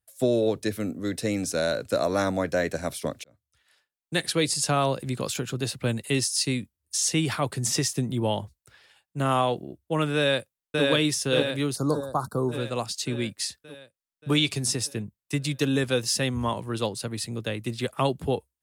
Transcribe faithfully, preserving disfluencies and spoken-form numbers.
four different routines there that allow my day to have structure. Next way to tell if you've got structural discipline is to see how consistent you are. Now, one of the, the, the ways to, the, to look the, back over the, the last two the, weeks, the, were you consistent? Did you deliver the same amount of results every single day? Did you output